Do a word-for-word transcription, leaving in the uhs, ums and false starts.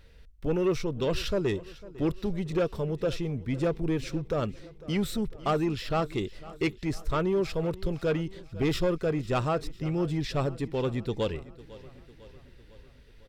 পনেরোশো দশ সালে পর্তুগিজরা ক্ষমতাসীন বিজাপুরের সুলতান ইউসুফ আদিল শাহকে একটি স্থানীয় সমর্থনকারী বেসরকারী জাহাজ তিমোজির সাহায্যে পরাজিত করে।